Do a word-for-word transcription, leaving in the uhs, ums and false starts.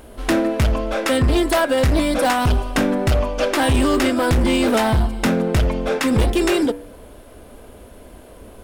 Benita, Benita, can you be my diva? You making me know